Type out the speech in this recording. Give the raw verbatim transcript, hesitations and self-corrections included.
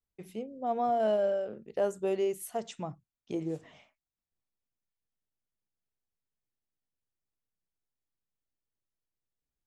bir film ama e, biraz böyle saçma geliyor.